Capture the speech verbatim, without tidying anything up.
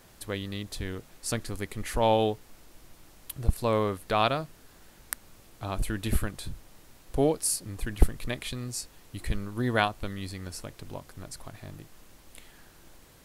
It's where you need to selectively control the flow of data uh, through different ports and through different connections. You can reroute them using the selector block, and that's quite handy.